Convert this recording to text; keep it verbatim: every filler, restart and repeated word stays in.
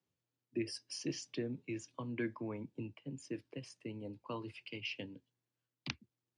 This system is undergoing intensive testing and qualification.